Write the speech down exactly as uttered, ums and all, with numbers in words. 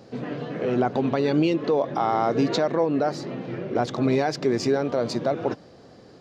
el acompañamiento a dichas rondas, las comunidades que decidan transitar por